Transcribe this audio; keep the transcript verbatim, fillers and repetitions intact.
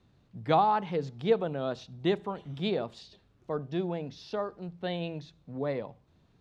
God has given us different gifts for doing certain things well.